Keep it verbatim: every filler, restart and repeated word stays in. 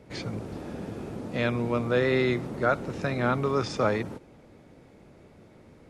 And, and when they got the thing onto the site,